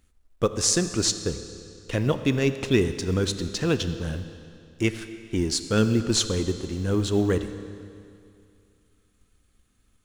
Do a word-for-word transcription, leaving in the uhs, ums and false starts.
But the simplest thing cannot be made clear to the most intelligent man if he is firmly persuaded that he knows already.